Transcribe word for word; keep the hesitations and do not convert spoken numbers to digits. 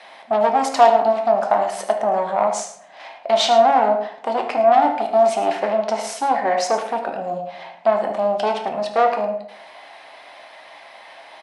Maria taught an evening class at the Mill House, and she knew that it could not be easy for him to see her so frequently now that the engagement was broken.